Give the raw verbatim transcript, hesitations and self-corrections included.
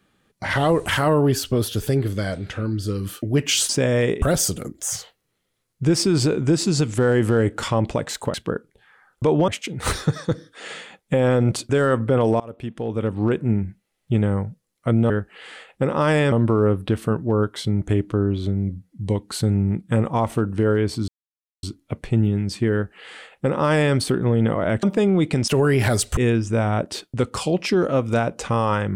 How how are we supposed to think of that in terms of which say precedents? This is this is a very, very complex question, but one question. And there have been a lot of people that have written, you know, a number, and I am a number of different works and papers and books and, and offered various opinions here. And I am certainly no expert. One thing we can story has is that the culture of that time